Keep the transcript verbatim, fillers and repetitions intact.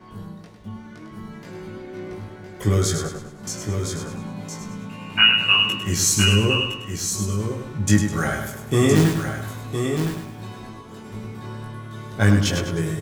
Close your eyes, close your eyes. A slow, a slow, deep breath in, breath in, and gently